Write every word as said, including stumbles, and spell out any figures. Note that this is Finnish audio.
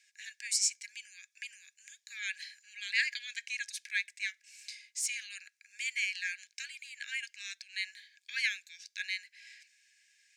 hän pyysi sitten minua, minua mukaan. Mulla oli aika monta kirjoitusprojektia silloin meneillään, mutta tämä oli niin ainutlaatuinen, ajankohtainen